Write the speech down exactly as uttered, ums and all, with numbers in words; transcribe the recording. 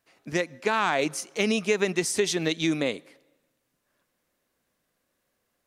that guides any given decision that you make.